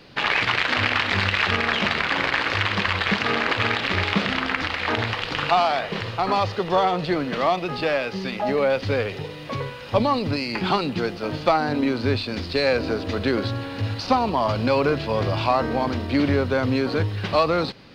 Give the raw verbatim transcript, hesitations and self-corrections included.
Hi, I'm Oscar Brown Junior on the jazz scene, U S A. Among the hundreds of fine musicians jazz has produced, some are noted for the heartwarming beauty of their music, others